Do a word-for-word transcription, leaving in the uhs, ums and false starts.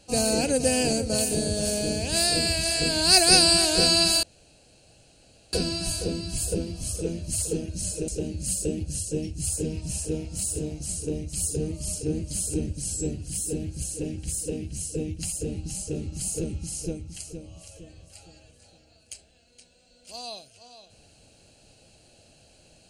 درد منه